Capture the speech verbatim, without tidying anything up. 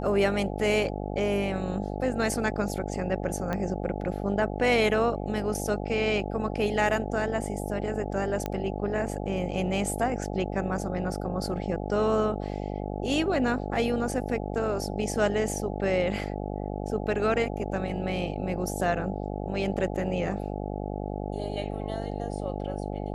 Obviamente, em, pues no es una construcción de personaje súper profunda, pero me gustó que como que hilaran todas las historias de todas las películas en, en esta, explican más o menos cómo surgió todo. Y bueno, hay unos efectos visuales súper, súper gore que también me, me gustaron, muy entretenida. ¿Y hay alguna de las otras películas